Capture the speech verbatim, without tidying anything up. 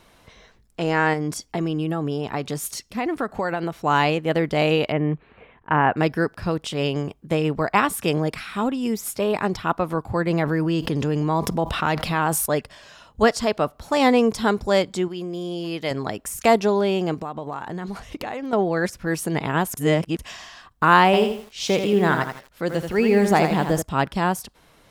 And I mean, you know me, I just kind of record on the fly. The other day in uh, my group coaching, they were asking, like, how do you stay on top of recording every week and doing multiple podcasts? Like, what type of planning template do we need, and like scheduling and blah, blah, blah. And I'm like, I'm the worst person to ask. I shit you not. For the three years I've had this podcast,